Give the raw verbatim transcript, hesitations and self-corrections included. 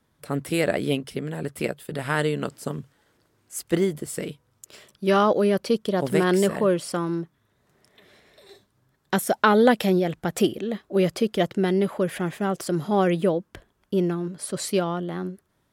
hantera gängkriminalitet. För det här är ju något som sprider sig. Ja, och jag tycker att människor som... Alltså alla kan hjälpa till. Och jag tycker att människor framförallt som har jobb inom socialen,